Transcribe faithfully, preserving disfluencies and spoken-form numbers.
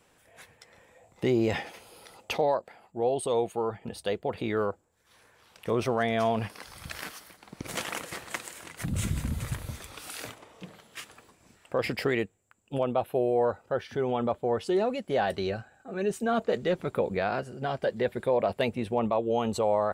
The tarp rolls over and it's stapled here, goes around. Pressure treated one by four, pressure treated one by four. So y'all get the idea. I mean, it's not that difficult, guys. It's not that difficult. I think these one by ones are